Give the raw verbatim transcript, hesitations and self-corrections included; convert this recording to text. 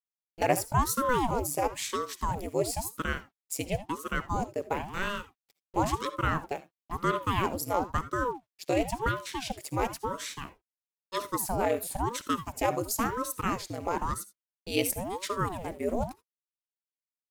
Расспрашивая, он сообщил, что у него сестра сидит без работы, больная. Может и правда, но только я узнал потом, что этих мальчишек тьма тьмущая. Их посылают с ручкой хотя бы в самый страшный мороз, и если ничего не наберут,